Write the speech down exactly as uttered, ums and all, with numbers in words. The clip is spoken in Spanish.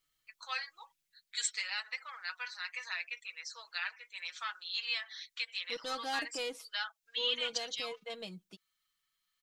¿Qué colmo que usted ande con una persona que sabe que tiene su hogar, que tiene familia, que tiene un hogar que es, mire, un hogar que es de mentira?